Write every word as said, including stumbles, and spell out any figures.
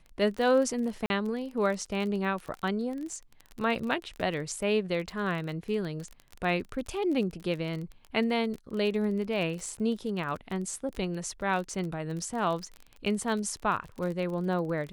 that those in the family who are standing out for onions might much better save their time and feelings by pretending to give in and then, later in the day, sneaking out and slipping the sprouts in by themselves in some spot where they will know where to